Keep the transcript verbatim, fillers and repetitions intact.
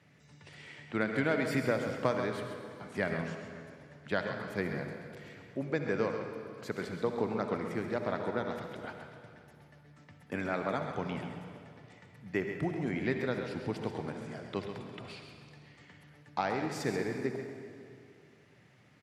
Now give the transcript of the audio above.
Durante una visita a sus padres, ancianos, Jack y Zeiner, un vendedor se presentó con una colección ya para cobrar la factura. En el albarán ponía, de puño y letra del supuesto comercial, dos puntos. A él se le vende